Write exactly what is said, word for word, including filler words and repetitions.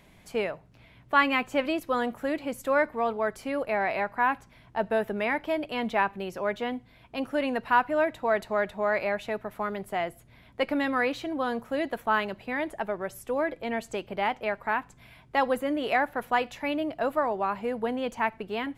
Two, flying activities will include historic World War Two era aircraft of both American and Japanese origin, including the popular Tora Tora Tora airshow performances. The commemoration will include the flying appearance of a restored Interstate Cadet aircraft that was in the air for flight training over Oahu when the attack began